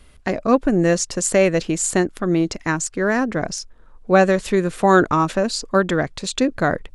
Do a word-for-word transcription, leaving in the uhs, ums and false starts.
I open this to say that he sent for me to ask your address, whether through the Foreign Office or direct to Stuttgart.